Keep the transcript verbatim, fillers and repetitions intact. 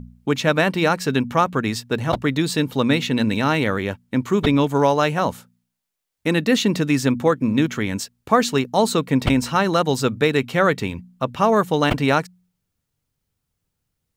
which have antioxidant properties that help reduce inflammation in the eye area, improving overall eye health. In addition to these important nutrients, parsley also contains high levels of beta-carotene, a powerful antioxidant